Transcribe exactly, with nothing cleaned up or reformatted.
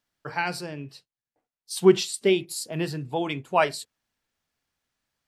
hasn't switched states and isn't voting twice.